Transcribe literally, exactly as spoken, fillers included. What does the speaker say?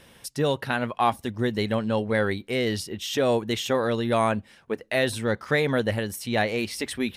still kind of off the grid. They don't know where he is. It show they show early on with Ezra Kramer, the head of the C I A, six weeks